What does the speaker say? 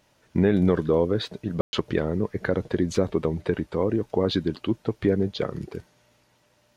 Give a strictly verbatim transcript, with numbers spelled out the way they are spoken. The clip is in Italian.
Nel nord-ovest il bassopiano è caratterizzato da un territorio quasi del tutto pianeggiante.